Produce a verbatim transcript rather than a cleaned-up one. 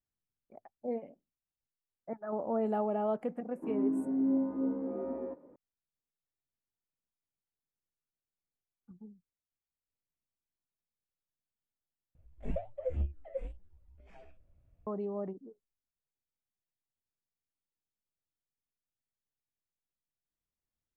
Eh, elabo- ¿o elaborado a qué te refieres? Ujú. Bori, bori.